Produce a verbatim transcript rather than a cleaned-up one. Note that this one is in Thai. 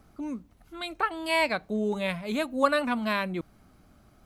ไม่ตั้งแง่กับกูไงไอ้เหี้ยกูนั่งทำงานอยู่